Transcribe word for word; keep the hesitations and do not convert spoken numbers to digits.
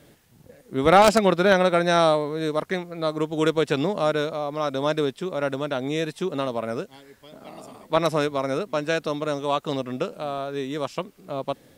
വിവരാവകാശം കൊടുത്തിട്ട് ഞങ്ങൾ കഴിഞ്ഞ വർക്കിംഗ് ഗ്രൂപ്പ് കൂടി പോയി ചെന്നു. അവർ നമ്മൾ ആ ഡിമാൻഡ് വെച്ചു. അവർ ആ ഡിമാൻഡ് അംഗീകരിച്ചു എന്നാണ് പറഞ്ഞത്, ഭരണസമിതി പറഞ്ഞത്. പഞ്ചായത്ത് മെമ്പർ ഞങ്ങൾക്ക് വാക്ക് തന്നിട്ടുണ്ട്. ഈ വർഷം